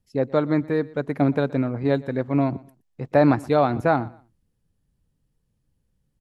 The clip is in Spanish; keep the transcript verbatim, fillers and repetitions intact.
Si actualmente prácticamente la tecnología del teléfono está demasiado avanzada.